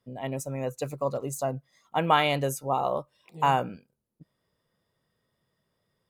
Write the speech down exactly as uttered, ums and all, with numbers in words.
I know something that's difficult, at least on, on my end as well. Yeah. Um,